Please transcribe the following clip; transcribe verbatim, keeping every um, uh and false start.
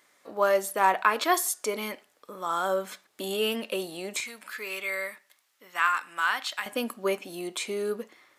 was that I just didn't love being a YouTube creator that much. I think with YouTube,